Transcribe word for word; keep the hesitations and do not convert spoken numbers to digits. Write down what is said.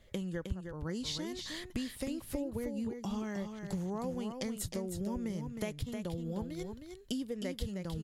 in your preparation. Be thankful where you are growing into the woman, that kingdom woman, even that kingdom